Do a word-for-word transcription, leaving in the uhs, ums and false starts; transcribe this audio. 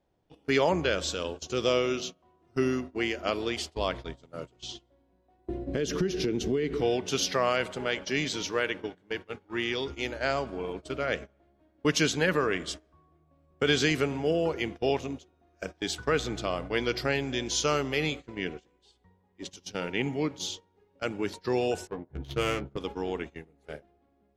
beyond ourselves to those who we are least likely to notice. As Christians, we're called to strive to make Jesus' radical commitment real in our world today, which is never easy, but is even more important at this present time when the trend in so many communities is to turn inwards and withdraw from concern for the broader human family.